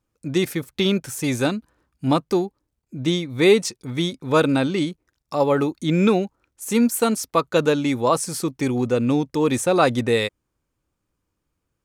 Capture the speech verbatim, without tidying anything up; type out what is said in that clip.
The fifteenth season ಮತ್ತು the wage V ವರ್ನಲ್ಲಿ ಅವಳು ಇನ್ನೂ ಸಿಂಪ್ಸನ್ಸ್ ಪಕ್ಕದಲ್ಲಿ ವಾಸಿಸುತ್ತಿರುವುದನ್ನು ತೋರಿಸಲಾಗಿದೆ.